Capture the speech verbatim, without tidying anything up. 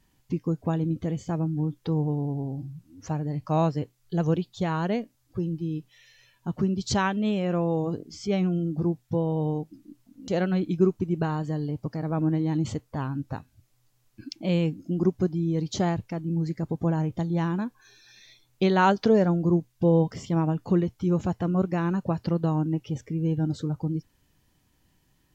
con i quali mi interessava molto fare delle cose, lavoricchiare, quindi a quindici anni ero sia in un gruppo, c'erano i gruppi di base all'epoca, eravamo negli anni settanta, e un gruppo di ricerca di musica popolare italiana, e l'altro era un gruppo che si chiamava il Collettivo Fata Morgana, quattro donne che scrivevano sulla condizione.